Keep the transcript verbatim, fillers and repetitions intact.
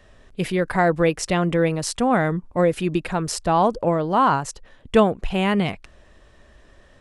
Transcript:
If your car breaks down during a storm, or if you become stalled or lost, don't panic.